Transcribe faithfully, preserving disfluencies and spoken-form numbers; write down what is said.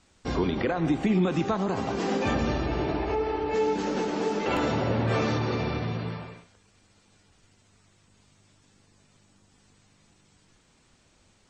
Con i grandi film di Panorama.